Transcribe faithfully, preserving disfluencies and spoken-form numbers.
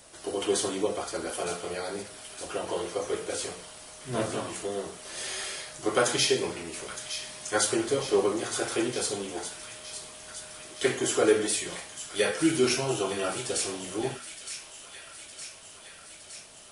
pour retrouver son niveau à partir de la fin de la première année. Donc là, encore une fois, il faut être patient. D'accord. Il faut, on ne peut pas tricher dans le demi-fond. Un sprinter peut revenir très très vite à son niveau, quelle que soit la blessure. Il y a plus de chances de revenir vite à son niveau